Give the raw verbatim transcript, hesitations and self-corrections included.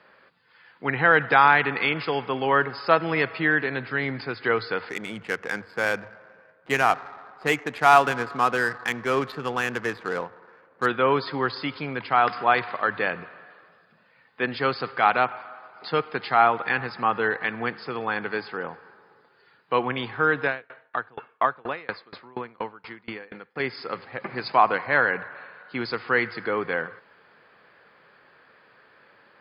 When Herod died, an angel of the Lord suddenly appeared in a dream to Joseph in Egypt and said, "Get up, take the child and his mother, and go to the land of Israel, for those who are seeking the child's life are dead." Then Joseph got up, took the child and his mother, and went to the land of Israel. But when he heard that Archelaus was ruling over Judea in the place of his father Herod, he was afraid to go there.